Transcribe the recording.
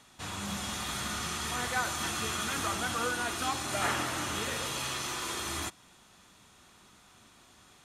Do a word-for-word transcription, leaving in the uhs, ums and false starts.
My God, I can't remember. I remember her and I talked about it.